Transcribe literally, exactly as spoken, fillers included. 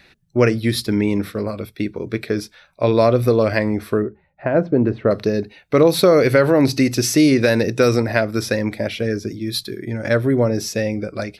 what it used to mean for a lot of people, because a lot of the low-hanging fruit has been disrupted. But also, if everyone's D two C, then it doesn't have the same cachet as it used to. You know, everyone is saying that, like,